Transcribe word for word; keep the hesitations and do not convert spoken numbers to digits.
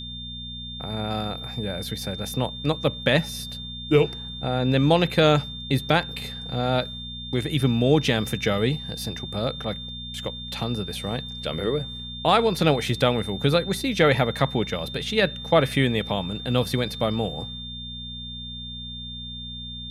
Uh, yeah, as we said, that's not, not the best. Nope. Uh, and then Monica is back uh, with even more jam for Joey at Central Perk. Like, she's got tons of this, right? Jam everywhere. I want to know what she's done with it all, because like, we see Joey have a couple of jars, but she had quite a few in the apartment and obviously went to buy more.